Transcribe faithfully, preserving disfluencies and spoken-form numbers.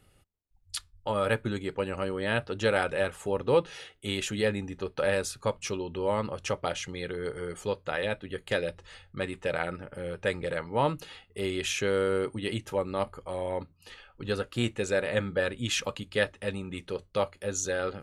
a repülőgép anyahajóját, a Gerald R. Fordot, és ugye elindította ehhez kapcsolódóan a csapásmérő flottáját, ugye a kelet-mediterrán tengeren van, és ugye itt vannak a, ugye az a kétezer ember is, akiket elindítottak ezzel